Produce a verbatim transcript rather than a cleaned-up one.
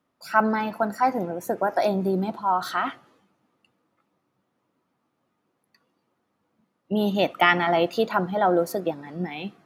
ทำไมคนไข้ถึงรู้สึกว่าตัวเองดีไม่พอคะมีเหตุการณ์อะไรที่ทำให้เรารู้สึกอย่างนั้นไหม